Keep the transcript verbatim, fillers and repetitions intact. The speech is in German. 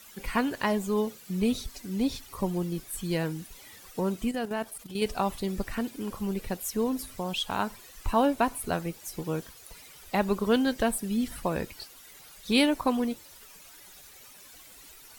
Man kann also nicht nicht kommunizieren. Und dieser Satz geht auf den bekannten Kommunikationsforscher Paul Watzlawick zurück. Er begründet das wie folgt. Jede Kommunikation